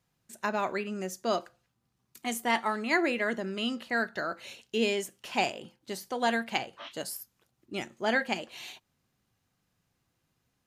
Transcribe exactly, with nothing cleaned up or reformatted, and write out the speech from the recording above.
about reading this book is that our narrator, the main character, is K, just the letter K, just, you know, letter K.